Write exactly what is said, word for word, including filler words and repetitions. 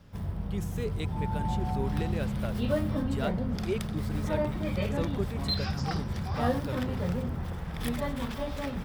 किस्से एकमेकांशी जोडलेले असतात, ज्यात एक दुसरीसाठी चौकटीची कथा म्हणून काम करते.